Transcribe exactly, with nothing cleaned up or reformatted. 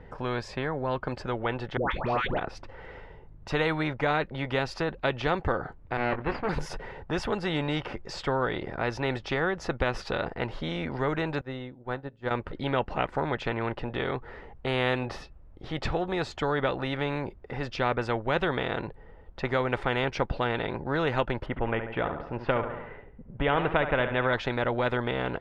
Lewis here. Welcome to the When to Jump podcast. Today we've got, you guessed it, a jumper. Uh, this one's this one's a unique story. Uh, his name's Jared Sebesta, and he wrote into the When to Jump email platform, which anyone can do, and he told me a story about leaving his job as a weatherman to go into financial planning, really helping people make jumps. And so, beyond the fact that I've never actually met a weatherman,